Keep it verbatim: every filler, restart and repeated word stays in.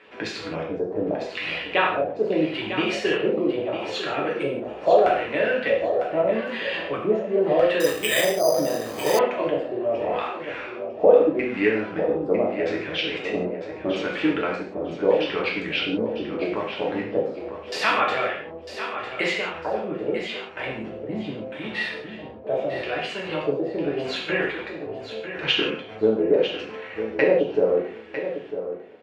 Bis zum neunten September ist ja, die nächste Aufgabe in voller Länge, der Vorlänge. Und wir spielen heute Jazz auf einem Wort und das Boulevard. Heute gehen wir mit dem Sommerklassiker schlechthin. neunzehnhundertvierunddreißig von George Gershwin geschrieben, George Gershwin. Summertime. Ist ja ist ja ein Lied, das gleichzeitig auch ein bisschen durch den Spirit. Das stimmt. Das stimmt.